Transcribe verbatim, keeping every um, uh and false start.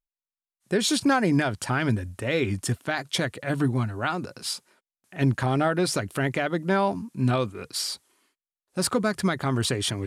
There's just not enough time in the day to fact-check everyone around us. And con artists like Frank Abagnale know this. Let's go back to my conversation with